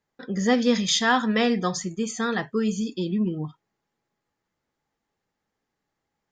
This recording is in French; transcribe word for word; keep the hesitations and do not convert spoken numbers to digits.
Xavier Richard mêle dans ses dessins la poésie et l'humour.